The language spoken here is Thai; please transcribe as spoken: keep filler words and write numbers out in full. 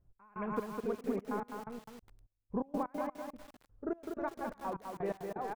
หนังสือไม่ถูกทางรู้ไหมเรื่องราวข่าวใหญ่ไปแล้ว